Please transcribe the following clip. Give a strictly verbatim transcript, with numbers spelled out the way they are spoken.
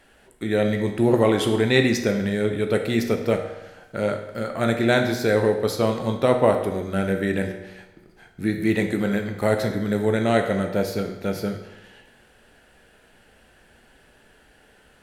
ja niin kuin turvallisuuden edistäminen, jota kiistatta ainakin läntisessä Euroopassa on, on tapahtunut näiden viisikymmentä kahdeksankymmentä vuoden aikana tässä, tässä